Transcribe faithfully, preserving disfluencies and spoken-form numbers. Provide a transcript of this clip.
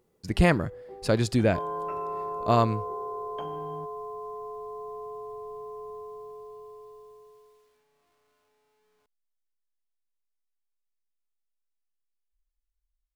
the camera. So I just do that. Um,